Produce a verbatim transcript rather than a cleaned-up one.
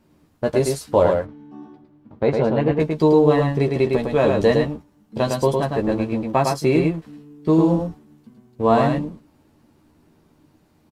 that is four. Okay, so negative two, one, three, three point one two. Then, transpose natin, nagiging positive two, one,